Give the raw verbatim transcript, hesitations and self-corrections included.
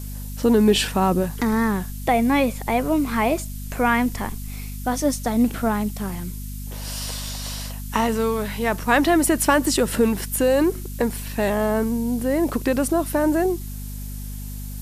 So eine Mischfarbe. Ah, dein neues Album heißt Primetime. Was ist deine Primetime? Also, ja, Primetime ist jetzt zwanzig Uhr fünfzehn im Fernsehen. Guckt ihr das noch, Fernsehen?